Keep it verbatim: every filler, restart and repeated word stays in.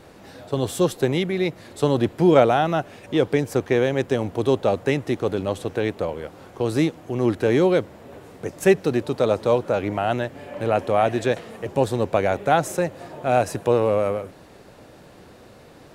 Sono sostenibili, sono di pura lana, io penso che veramente è un prodotto autentico del nostro territorio. Così un ulteriore pezzetto di tutta la torta rimane nell'Alto Adige e possono pagare tasse, eh, si può